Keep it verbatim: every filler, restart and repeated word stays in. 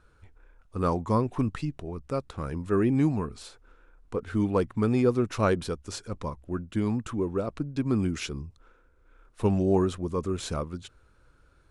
an Algonquin people at that time very numerous, but who, like many other tribes at this epoch, were doomed to a rapid diminution from wars with other savage